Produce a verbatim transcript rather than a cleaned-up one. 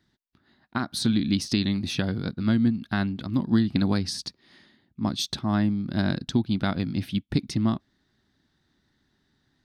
absolutely stealing the show at the moment, and I'm not really going to waste much time uh, talking about him. If you picked him up,